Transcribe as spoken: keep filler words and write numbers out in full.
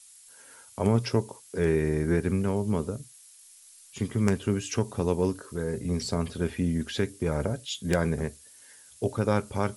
Ama çok eee, verimli olmadı. Çünkü metrobüs çok kalabalık ve insan trafiği yüksek bir araç. Yani o kadar park